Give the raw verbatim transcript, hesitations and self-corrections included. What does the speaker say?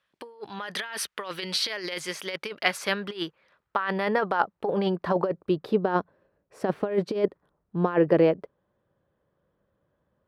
Madras provincial legislative assembly ꯄꯥꯟꯅꯅꯕ ꯄꯨꯛꯅꯤꯡ ꯊꯧꯒꯠꯄꯤꯈꯤꯕ suffragette Margaret